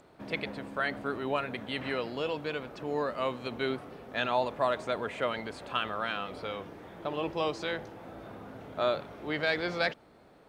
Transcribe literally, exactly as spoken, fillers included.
Ticket to Frankfurt, we wanted to give you a little bit of a tour of the booth and all the products that we're showing this time around. So come a little closer. Uh, we've this is actually